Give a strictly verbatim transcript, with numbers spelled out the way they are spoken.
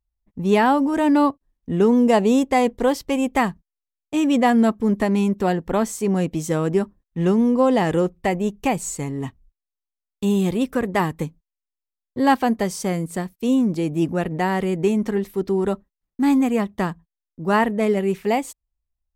vi augurano lunga vita e prosperità e vi danno appuntamento al prossimo episodio lungo la rotta di Kessel. E ricordate, la fantascienza finge di guardare dentro il futuro, ma in realtà guarda il riflesso